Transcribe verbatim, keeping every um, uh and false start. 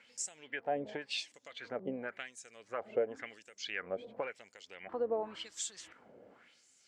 Sam lubię tańczyć, popatrzeć na inne tańce, no zawsze niesamowita przyjemność. Polecam każdemu. Podobało mi się wszystko.